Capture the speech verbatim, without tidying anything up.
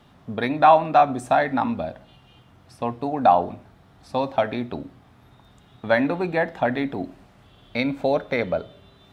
Bring down the beside number. So two down. So thirty-two. When do we get thirty-two? In four table.